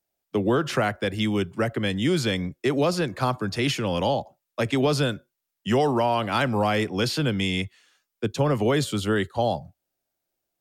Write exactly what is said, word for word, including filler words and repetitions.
the word track that he would recommend using, it wasn't confrontational at all. Like, it wasn't, you're wrong, I'm right, listen to me. The tone of voice was very calm.